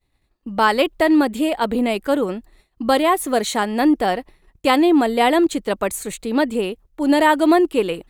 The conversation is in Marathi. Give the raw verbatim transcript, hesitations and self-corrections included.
बालेट्टनमध्ये अभिनय करून बऱ्याच वर्षांनंतर त्याने मल्याळम चित्रपटसृष्टीमध्ये पुनरागमन केले.